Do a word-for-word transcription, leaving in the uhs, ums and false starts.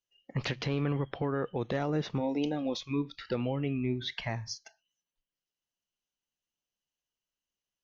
Entertainment reporter Odalis Molina was moved to the morning newscast.